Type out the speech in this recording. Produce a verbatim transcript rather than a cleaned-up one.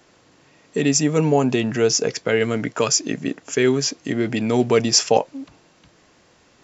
IT is even more dangerous experiment because if IT fails IT will be nobody's fault